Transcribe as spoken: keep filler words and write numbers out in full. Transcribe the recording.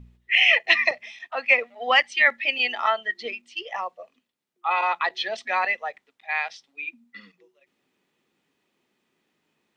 Okay, what's your opinion on the J T album? Uh, I just got it like the past week.